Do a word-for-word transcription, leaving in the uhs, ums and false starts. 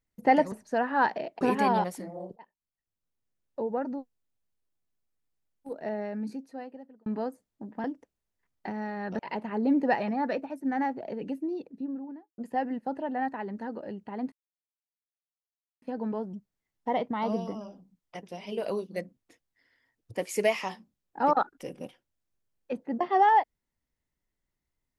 سله بس بصراحه وايه تاني بصراحه مثلا؟ وبرضو آه، مشيت شويه كده في الجمباز وبفلت. آه بس اتعلمت بقى، يعني انا بقيت احس ان انا جسمي فيه مرونه بسبب الفتره اللي انا اتعلمتها جو... اتعلمت فيها جمباز دي. فرقت معايا جدا. اه، طب حلو قوي بجد. طب سباحة اه بتقدر؟ السباحه بقى